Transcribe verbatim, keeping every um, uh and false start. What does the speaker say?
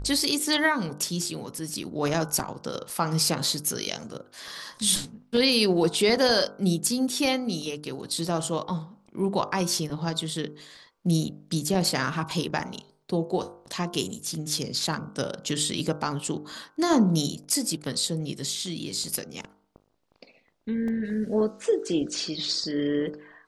就是一直让我提醒我自己我要找的方向是这样的、嗯、所以我觉得你今天你也给我知道说哦，如果爱情的话就是你比较想要他陪伴你多过他给你金钱上的就是一个帮助，那你自己本身你的事业是怎样？嗯，我自己其实